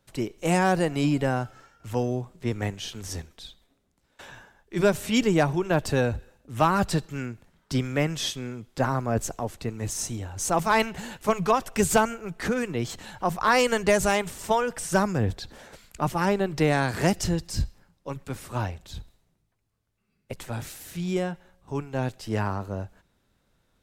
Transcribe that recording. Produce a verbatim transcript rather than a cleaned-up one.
auf die Erde nieder, wo wir Menschen sind. Über viele Jahrhunderte warteten die Menschen damals auf den Messias, auf einen von Gott gesandten König, auf einen, der sein Volk sammelt, auf einen, der rettet und befreit. Etwa vierhundert Jahre